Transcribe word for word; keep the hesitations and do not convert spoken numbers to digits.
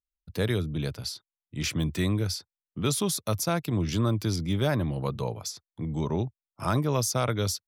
loterijos bilietas, išmintingas, visus atsakymus žinantis gyvenimo vadovas, guru, angelas sargas